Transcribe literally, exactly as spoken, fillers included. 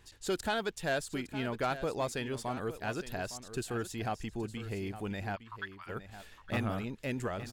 So it's kind of a test. So we, you know, God put Los Angeles on Earth as a test to sort of see how people would behave when they have and uh-huh. money and, and drugs.